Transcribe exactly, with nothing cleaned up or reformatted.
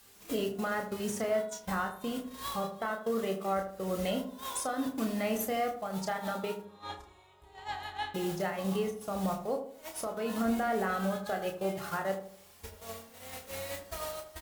एक मार्च दुई सय छियासी हप्ताको रेकर्ड तोड्ने सन् उन्नाइस सय पन्चानब्बे ले जाएंगेसम्मको सबैभन्दा लामो चलेको भारत